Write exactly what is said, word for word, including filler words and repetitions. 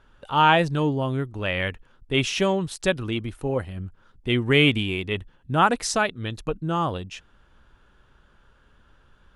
The eyes no longer glared. They shone steadily before him. They radiated, not excitement, but knowledge.